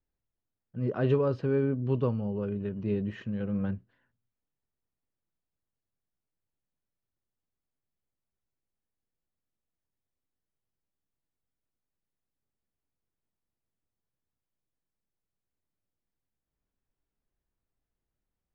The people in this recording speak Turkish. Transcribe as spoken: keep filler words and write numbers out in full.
Hani acaba sebebi bu da mı olabilir diye düşünüyorum ben.